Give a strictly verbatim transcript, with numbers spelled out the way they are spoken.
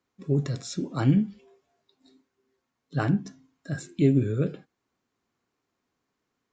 bot dazu an, Land, das ihr gehört,